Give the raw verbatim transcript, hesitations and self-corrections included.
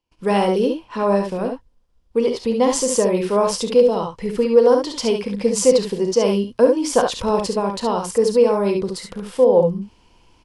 Rarely, however, will it be necessary for us to give up if we will undertake and consider for the day only such part of our task as we are able to perform.